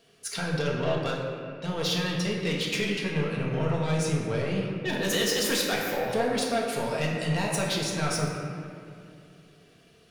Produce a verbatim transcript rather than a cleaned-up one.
it's kind of done well, but no, with Shannon Tate, they treated her in an immortalizing way. Yeah, it's, it's, it's respectful. Very respectful, and, and that's actually now some,